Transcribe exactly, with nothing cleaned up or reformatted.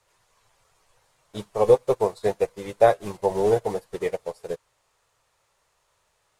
Il prodotto consente attività in comune come spedire posta elettronica.